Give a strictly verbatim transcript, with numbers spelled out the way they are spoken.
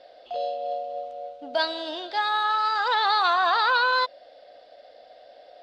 ಬಂಗಾರ